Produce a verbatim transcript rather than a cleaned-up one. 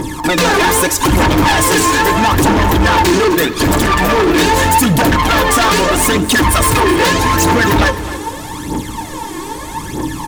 When the classics for the masses, if not tomorrow, now we loading. Keep moving, still got about time on the same cats I stole. Spread it like